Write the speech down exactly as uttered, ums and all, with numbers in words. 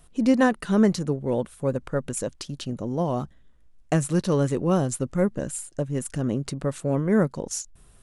He did not come into the world for the purpose of teaching the law, as little as it was the purpose of his coming to perform miracles.